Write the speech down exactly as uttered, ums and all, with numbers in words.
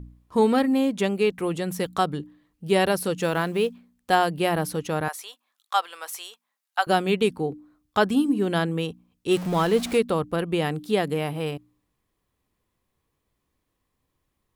Humour نے جنگ ٹروجن سے قبل گیارہ سو چورانوے تا گیارہ سو چوراسی قبل مسیح اگامیڈے کو قدیم یونان میں ایک معالج کے طور پر بیان کیا گیا ہے ۔